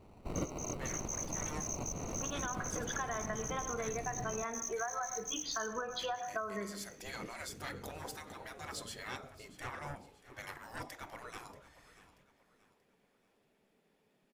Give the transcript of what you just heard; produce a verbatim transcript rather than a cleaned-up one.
Gehienok euskara eta literatura irakasgaian ebaluatzetik salbuetsiak daude. En ese sentido, ¿no? Esto es cómo está cambiando la sociedad y te hablo de la robótica por un lado.